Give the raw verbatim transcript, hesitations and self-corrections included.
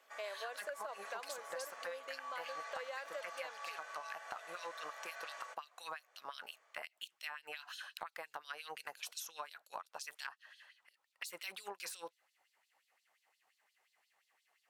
Worse sopta monster building manutta järjettiä. Että on joutunut tietyllä tapaa kovettamaan itse, itseään ja rakentamaan jonkinnäköistä suojakuorta sitä, sitä julkisuutta.